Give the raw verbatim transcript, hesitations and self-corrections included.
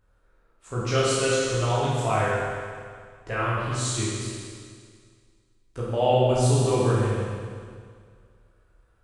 For just as Trelawney fired, down he stooped. The ball whistled over him.